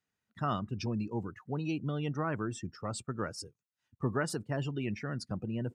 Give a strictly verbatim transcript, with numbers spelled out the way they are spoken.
com to join the over twenty-eight million drivers who trust Progressive. Progressive Casualty Insurance Company and